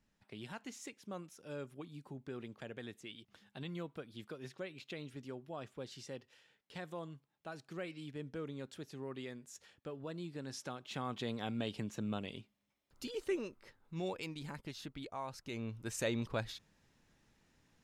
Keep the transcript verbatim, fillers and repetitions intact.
Okay, you had this six months of what you call building credibility. And in your book, you've got this great exchange with your wife where she said, Kevon, that's great that you've been building your Twitter audience, but when are you going to start charging and making some money? Do you think more indie hackers should be asking the same question?